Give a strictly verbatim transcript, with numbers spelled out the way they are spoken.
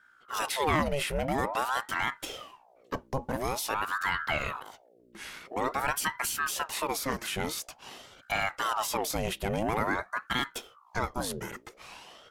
Začínáliśmy miłoby etap. Poprvé jsem viděl den. Bylo to v roce osm set šedesát šest a tehdy jsem se ještě nejmenoval Oprit, ale Osbert.